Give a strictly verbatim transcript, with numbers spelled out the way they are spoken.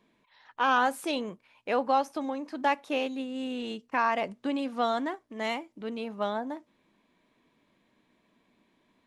Ah, sim. Eu gosto muito daquele cara do Nirvana, né? Do Nirvana.